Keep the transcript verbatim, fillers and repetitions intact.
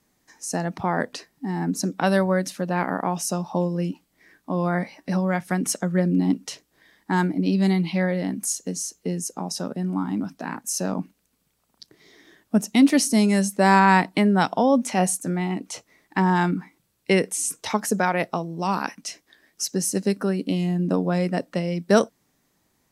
set apart. Um, some other words for that are also holy, or he'll reference a remnant. Um, and even inheritance is, is also in line with that. So what's interesting is that in the Old Testament, um, it talks about it a lot, specifically in the way that they built